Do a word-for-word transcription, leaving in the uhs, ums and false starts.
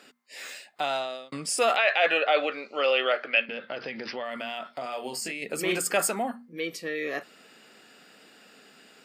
Um, so I, I, don't, I wouldn't really recommend it, I think is where I'm at. Uh, we'll see as me, we discuss it more. Me too.